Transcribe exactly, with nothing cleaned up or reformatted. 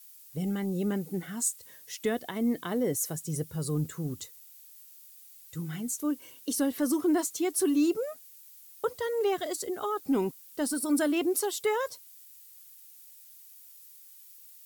Wenn man jemanden hasst, stört einen alles, was diese Person tut. Du meinst wohl, ich soll versuchen, das Tier zu lieben? Und dann wäre es in Ordnung, dass es unser Leben zerstört?